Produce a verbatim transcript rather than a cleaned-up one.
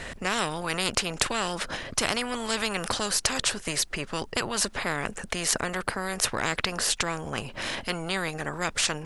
Now, in eighteen twelve, to anyone living in close touch with these people, it was apparent that these undercurrents were acting strongly and nearing an eruption.